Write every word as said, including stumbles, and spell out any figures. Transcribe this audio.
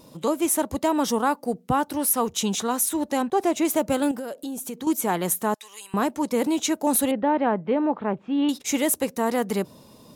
Dovi s-ar putea majora cu patru sau cinci la sută. Toate acestea pe lângă instituții ale statului mai puternice, consolidarea democrației și respectarea drepturilor.